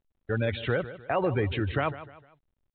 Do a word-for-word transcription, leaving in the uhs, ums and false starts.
Your next trip, elevate your travel.